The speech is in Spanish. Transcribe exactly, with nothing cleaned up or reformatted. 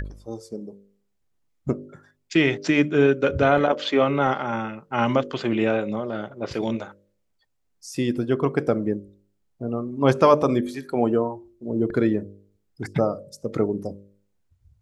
¿Qué estás haciendo? Sí, sí, eh, da, da la opción a, a- a ambas posibilidades, ¿no? La, la segunda. Sí, entonces yo creo que también. Bueno, no estaba tan difícil como yo, como yo creía esta, esta pregunta.